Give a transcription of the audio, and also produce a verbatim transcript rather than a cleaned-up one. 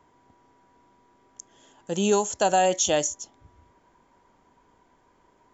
рио вторая часть